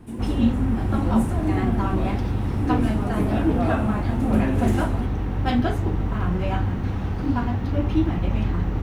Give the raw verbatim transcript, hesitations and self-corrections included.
พี่ต้องออกจากงานตอนนี้กำลังใจที่พี่ทำมาทั้งหมดมันก็มันก็สูญเปล่าเลยอะค่ะคุณบาสช่วยพี่หน่อยได้ไหมคะ